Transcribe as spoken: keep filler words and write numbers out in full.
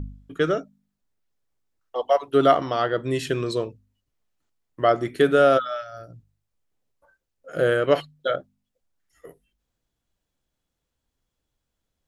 كده. برضه لا، ما عجبنيش النظام. بعد كده آه، رحت.